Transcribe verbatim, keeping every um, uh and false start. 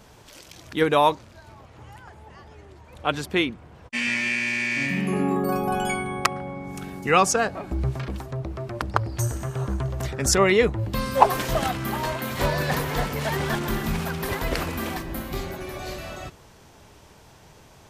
Yo, dog. I just peed. You're all set. And so are you.